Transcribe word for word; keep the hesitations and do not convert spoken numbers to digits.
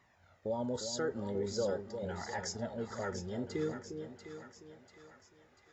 will almost certainly result in our accidentally carving into